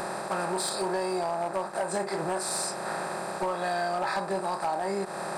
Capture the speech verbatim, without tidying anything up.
ولا مسؤولية ولا ضغط أذاكر بس ولا ولا حد يضغط عليا.